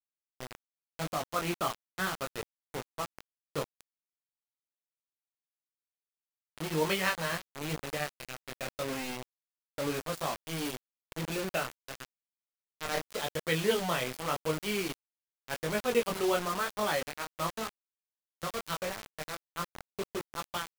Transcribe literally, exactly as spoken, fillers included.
คำตอบข้อนี้ตอบ ห้าเปอร์เซ็นต์ ถูกต้องจบนี่ถือว่าไม่ยากนะนี่ไม่ยากนะครับเป็นการตะลุยตะลุยข้อสอบที่ที่เป็นเรื่องเก่านะครับอะไรที่อาจจะเป็นเรื่องใหม่สำหรับคนที่อาจจะไม่ค่อยได้คำนวณมามากเท่าไหร่นะครับน้องก็น้องก็ทำไปแล้วนะครับทำฝึกทำไป